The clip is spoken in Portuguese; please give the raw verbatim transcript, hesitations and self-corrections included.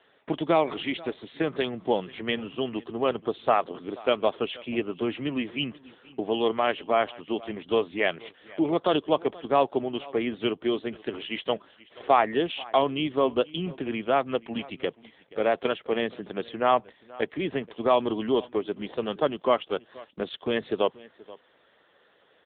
Portugal registra sessenta e um pontos, menos um do que no ano passado, regressando à fasquia de dois mil e vinte, o valor mais baixo dos últimos doze anos. O relatório coloca Portugal como um dos países europeus em que se registram falhas ao nível da integridade na política. Para a Transparência Internacional, a crise em que Portugal mergulhou depois da demissão de António Costa na sequência da